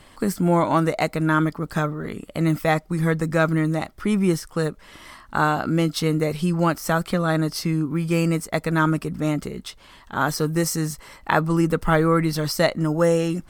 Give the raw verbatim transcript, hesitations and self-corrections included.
focus more on the economic recovery. And in fact, we heard the governor in that previous clip uh, mention that he wants South Carolina to regain its economic advantage. Uh, so this is, I believe the priorities are set in a way